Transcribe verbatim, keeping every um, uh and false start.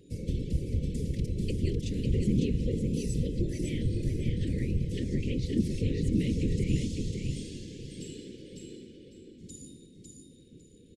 If you're trying to visit you, visit you, apply now, apply now. Hurry, application, application, make it